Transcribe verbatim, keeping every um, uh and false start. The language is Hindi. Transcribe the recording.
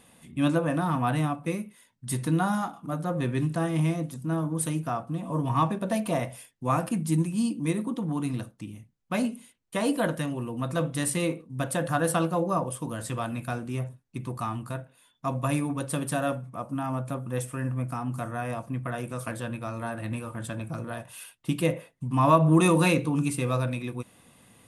ये मतलब है ना हमारे यहाँ पे जितना मतलब विभिन्नताएं हैं, जितना वो सही कहा आपने। और वहां पे पता है क्या है, वहां की जिंदगी मेरे को तो बोरिंग लगती है भाई। क्या ही करते हैं वो लोग, मतलब जैसे बच्चा अठारह साल का हुआ उसको घर से बाहर निकाल दिया कि तू काम कर। अब भाई वो बच्चा बेचारा अपना मतलब रेस्टोरेंट में काम कर रहा है, अपनी पढ़ाई का खर्चा निकाल रहा है, रहने का खर्चा निकाल रहा है। ठीक है, माँ बाप बूढ़े हो गए तो उनकी सेवा करने के लिए कोई